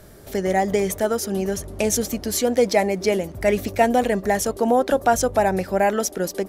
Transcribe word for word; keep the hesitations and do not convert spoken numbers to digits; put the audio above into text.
Federal de Estados Unidos en sustitución de Janet Yellen, calificando al reemplazo como otro paso para mejorar los prospectos